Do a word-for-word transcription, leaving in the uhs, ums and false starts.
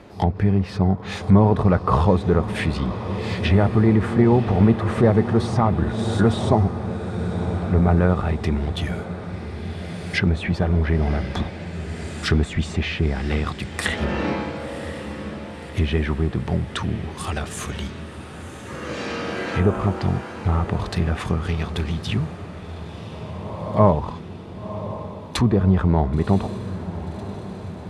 en périssant, mordre la crosse de leurs fusils. J'ai appelé les fléaux pour m'étouffer avec le sable, le sang. Le malheur a été mon Dieu. Je me suis allongé dans la boue. Je me suis séché à l'air du crime. Et j'ai joué de bons tours à la folie. Et le printemps m'a apporté l'affreux rire de l'idiot. Or, tout dernièrement, m'étant